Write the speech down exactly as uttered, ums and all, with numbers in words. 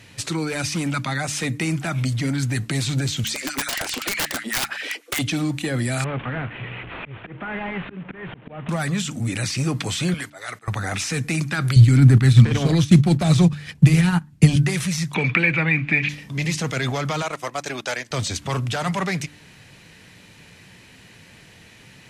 El ministro de Hacienda paga setenta billones de pesos de subsidios de la gasolina que había hecho Duque y había dejado de pagar. Si usted paga eso en tres o cuatro años, hubiera sido posible pagar, pero pagar setenta billones de pesos en un solo cipotazo deja el déficit completamente. Ministro, pero igual va la reforma tributaria entonces, por ya no por veinte...